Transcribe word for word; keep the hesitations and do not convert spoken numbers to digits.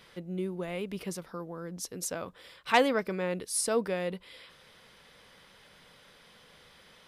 a new way because of her words. And so highly recommend. So good.